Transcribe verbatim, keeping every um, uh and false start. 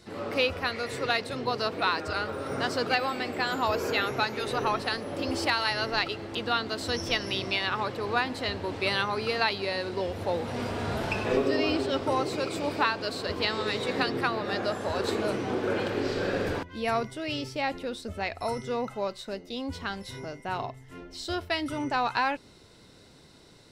可以看得出来中国的发展，但是在我们刚好相反，就是好像停下来了，在一一段的时间里面，然后就完全不变，然后越来越落后。这里是火车出发的时间，我们去看看我们的火车。要注意一下，就是在欧洲火车经常迟到，十分钟到二。